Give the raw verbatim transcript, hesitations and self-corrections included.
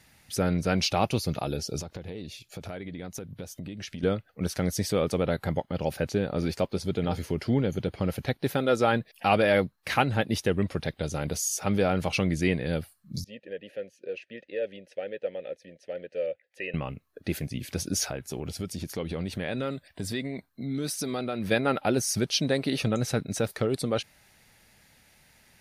seinen, seinen Status und alles. Er sagt halt, hey, ich verteidige die ganze Zeit die besten Gegenspieler und es klang jetzt nicht so, als ob er da keinen Bock mehr drauf hätte. Also ich glaube, das wird er nach wie vor tun. Er wird der Point-of-Attack-Defender sein, aber er kann halt nicht der Rim-Protector sein. Das haben wir einfach schon gesehen. Er sieht in der Defense, er spielt eher wie ein zwei Meter Mann als wie ein zwei Meter zehn Mann defensiv. Das ist halt so. Das wird sich jetzt, glaube ich, auch nicht mehr ändern. Deswegen müsste man dann, wenn dann, alles switchen, denke ich. Und dann ist halt ein Seth Curry zum Beispiel